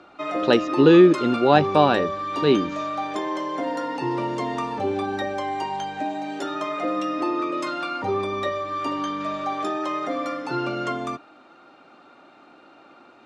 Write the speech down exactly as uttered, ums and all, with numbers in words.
Place blue in Y five, please.